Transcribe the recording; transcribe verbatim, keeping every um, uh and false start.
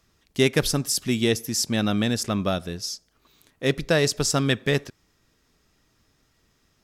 και έκαψαν τις πληγές της με αναμένες λαμπάδες. Έπειτα έσπασαν με πέτρες